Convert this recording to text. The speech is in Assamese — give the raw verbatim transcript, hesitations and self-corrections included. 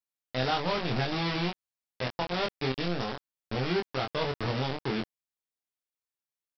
এলাহৰ নিহানি এৰি এসময়ত কেইদিনমান ময়ো প্ৰাতঃ ভ্ৰমণ কৰি